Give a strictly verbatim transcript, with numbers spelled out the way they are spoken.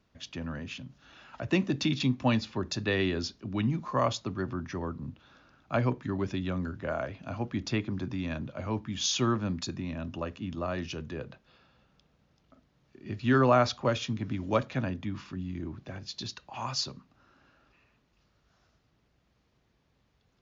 next generation. I think the teaching points for today is when you cross the River Jordan, I hope you're with a younger guy. I hope you take him to the end. I hope you serve him to the end like Elijah did. If your last question could be, what can I do for you? That's just awesome.